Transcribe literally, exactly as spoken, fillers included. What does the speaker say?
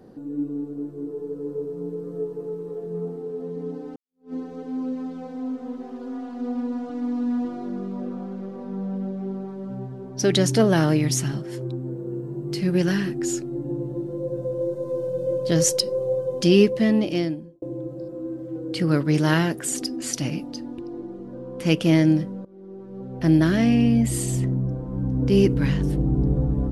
So just allow yourself to relax. Just deepen in to a relaxed state. Take in a nice deep breath